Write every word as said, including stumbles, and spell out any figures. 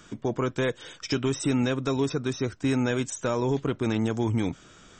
попри те, що досі не вдалося досягти навіть сталого припинення вогню.